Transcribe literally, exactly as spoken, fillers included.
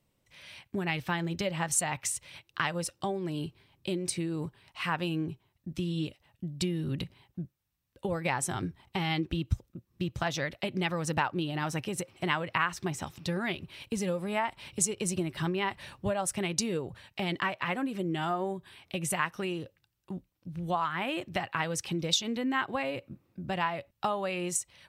When I finally did have sex, I was only into having the dude orgasm and be be pleasured. It never was about me. And I was like, is it? And I would ask myself during, is it over yet? Is it? Is he going to come yet? What else can I do? And I, I don't even know exactly why that I was conditioned in that way, but I always